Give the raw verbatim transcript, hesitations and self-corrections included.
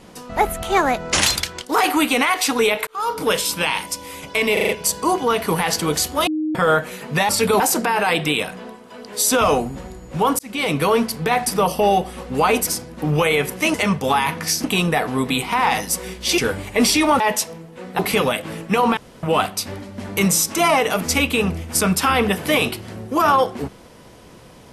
Let's kill it. Like we can actually accomplish that. And it's Oobleck who has to explain to her that's to go. That's a bad idea. So, once again, going back to the whole white way of thinking and black thinking that Ruby has. She sure, and she wants that to kill it, no matter what. Instead of taking some time to think, well,